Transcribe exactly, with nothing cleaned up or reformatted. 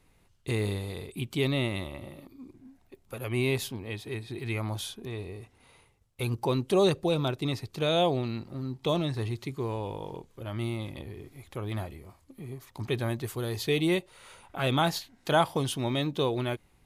eh, y tiene, para mí es, es, es digamos, eh, encontró después de Martínez Estrada un, un tono ensayístico para mí eh, extraordinario, eh, completamente fuera de serie. Además trajo en su momento una